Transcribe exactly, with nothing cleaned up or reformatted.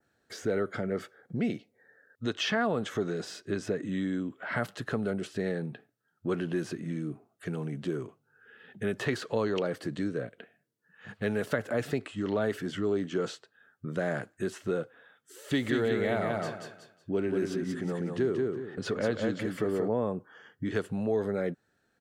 that are kind of me. The challenge for this is that you have to come to understand what it is that you can only do. And it takes all your life to do that. And in fact, I think your life is really just that. It's the figuring, figuring out, out what it what is that you can only do. do. And so, and so as, as you get further along, you have more of an idea